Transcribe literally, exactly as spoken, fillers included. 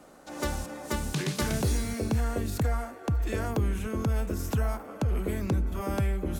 Прекрати меня искать, я выжил этот страх, и на твоих устах